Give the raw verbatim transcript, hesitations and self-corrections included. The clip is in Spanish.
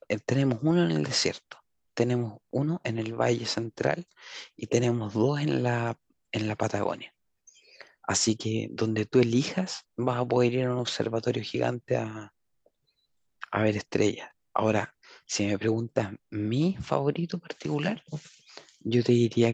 eh, tenemos uno en el desierto, tenemos uno en el Valle Central y tenemos dos en la, en la Patagonia. Así que donde tú elijas vas a poder ir a un observatorio gigante a, a ver estrellas. Ahora, si me preguntas mi favorito particular, yo te diría